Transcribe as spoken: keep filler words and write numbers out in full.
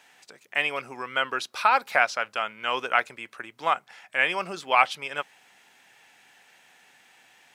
Anyone who remembers podcasts I've done know that I can be pretty blunt. And anyone who's watched me in a